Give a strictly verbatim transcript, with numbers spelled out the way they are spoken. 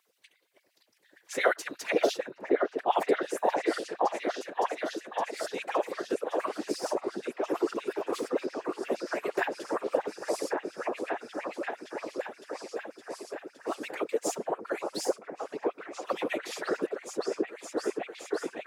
See, our temptation often is this. Sneak over to the cross. Sneak over, sneak over, sneak over, bring it back to our lives. Bring it back, bring it back, bring it back, bring it back, bring it back. Let me go get some more grapes. Let me go, let me make sure that it's, let me make sure, make sure, make